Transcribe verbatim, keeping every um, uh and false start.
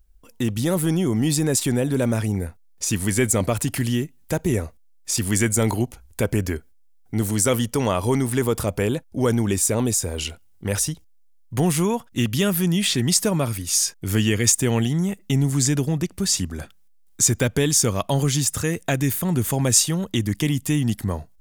Et bienvenue au Musée national de la Marine. Si vous êtes un particulier, tapez un. Si vous êtes un groupe, tapez deux. Nous vous invitons à renouveler votre appel ou à nous laisser un message. Merci. Bonjour et bienvenue chez Mister Marvis. Veuillez rester en ligne et nous vous aiderons dès que possible. Cet appel sera enregistré à des fins de formation et de qualité uniquement.